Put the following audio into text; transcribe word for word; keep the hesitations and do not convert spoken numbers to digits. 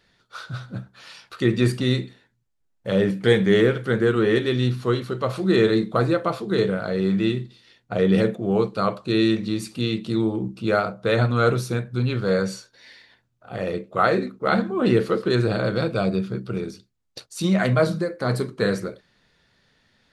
Porque ele disse que é, eles prenderam, prenderam ele, ele foi, foi para fogueira, e quase ia para fogueira. Aí ele, aí ele recuou, tal, porque ele disse que, que, o, que a Terra não era o centro do universo. É, quase, quase morria, foi preso, é verdade, ele foi preso. Sim, aí mais um detalhe sobre Tesla.